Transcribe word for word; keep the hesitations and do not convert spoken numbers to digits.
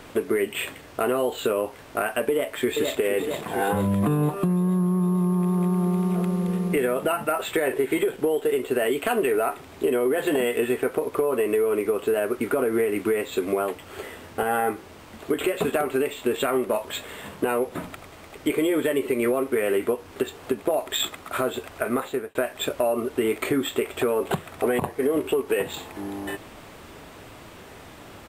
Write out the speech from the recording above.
the bridge, and also uh, a bit extra sustain. Um, you know, that, that strength, if you just bolt it into there, you can do that. You know, resonators, if I put a chord in, they only go to there, but you've got to really brace them well. Um, which gets us down to this, the sound box. Now, you can use anything you want really, but this, the box has a massive effect on the acoustic tone. I mean, I can unplug this.